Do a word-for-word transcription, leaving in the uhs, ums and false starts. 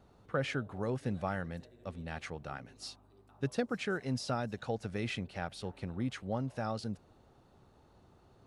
pressure growth environment of natural diamonds. The temperature inside the cultivation capsule can reach one thousand